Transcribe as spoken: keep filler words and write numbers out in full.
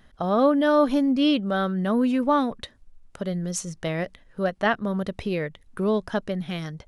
"Oh, no, hindeed, mum, no you won't," put in Missus Barrett, who at that moment appeared, gruel cup in hand.